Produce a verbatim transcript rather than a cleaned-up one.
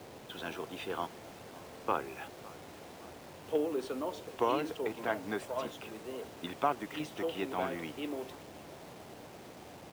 sous un jour différent. Paul. Paul est agnostique. Il parle du Christ qui est en lui.